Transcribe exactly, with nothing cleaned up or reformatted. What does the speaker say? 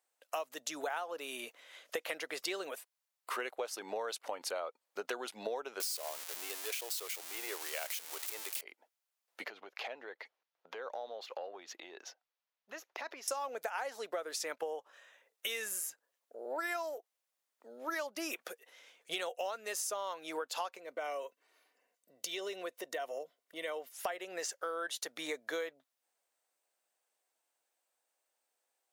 of the duality that Kendrick is dealing with. Critic Wesley Morris points out that there was more to this song than the initial social media reaction would indicate. Because with Kendrick, there almost always is. This peppy song with the Isley Brothers sample is real, real deep. You know, on this song, you were talking about dealing with the devil, you know, fighting this urge to be a good